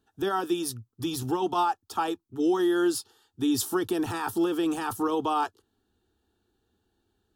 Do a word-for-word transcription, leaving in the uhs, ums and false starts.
there are these these robot-type warriors, these freaking half-living, half-robot